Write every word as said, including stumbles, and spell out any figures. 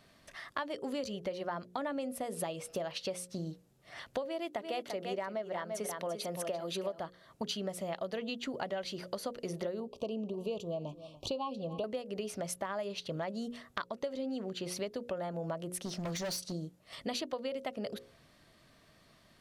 A vy uvěříte, že vám ona mince zajistila štěstí. Pověry také přebíráme v rámci společenského života. Učíme se je od rodičů a dalších osob i zdrojů, kterým důvěřujeme. Převážně v době, kdy jsme stále ještě mladí a otevření vůči světu plnému magických možností. Naše pověry tak neustále